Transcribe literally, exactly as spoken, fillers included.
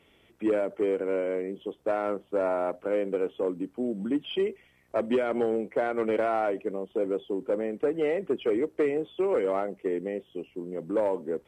per in sostanza prendere soldi pubblici, abbiamo un canone RAI che non serve assolutamente a niente, cioè io penso, e ho anche messo sul mio blog